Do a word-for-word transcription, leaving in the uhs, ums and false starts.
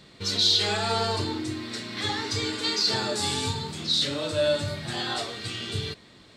To show how deep is your love, how deep.